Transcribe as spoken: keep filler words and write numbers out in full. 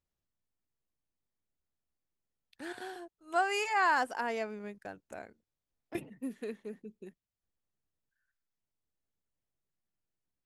No digas. Ay, a mí me encantan.